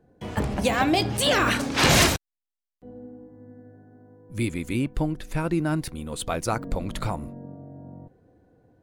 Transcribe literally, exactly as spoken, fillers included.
Ja, mit dir! w w w punkt ferdinand Bindestrich balzac punkt com